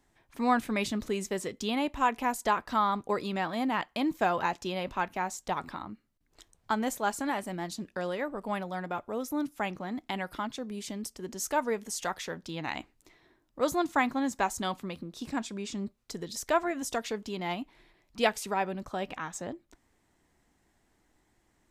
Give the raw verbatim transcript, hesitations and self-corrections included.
For more information, please visit d n a podcast dot com or email in at info at d n a podcast dot com. On this lesson, as I mentioned earlier, we're going to learn about Rosalind Franklin and her contributions to the discovery of the structure of D N A. Rosalind Franklin is best known for making key contributions to the discovery of the structure of D N A, deoxyribonucleic acid.